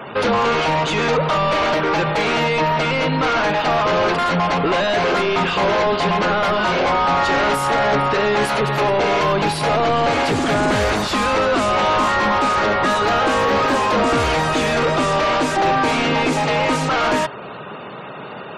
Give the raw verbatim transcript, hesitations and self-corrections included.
Don't you are the beat in my heart. Let me hold you now, just like this before you start to cry. You are the light of the dark. You are the beat in my heart.